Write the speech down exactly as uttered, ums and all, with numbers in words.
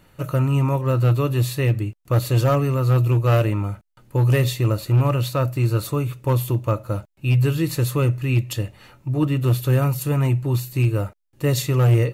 Majka nije mogla da dođe sebi, pa se žalila za drugarima. Pogrešila si, moraš stati iza svojih postupaka i drži se svoje priče, budi dostojanstvena i pusti ga. Tešila je